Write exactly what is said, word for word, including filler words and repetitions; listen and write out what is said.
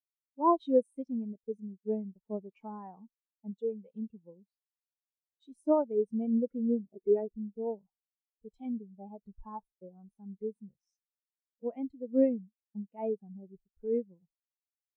While she was sitting in the prisoner's room before the trial, and during the intervals, she saw these men looking in at the open door, pretending they had to pass there on some business, or enter the room and gaze on her with approval.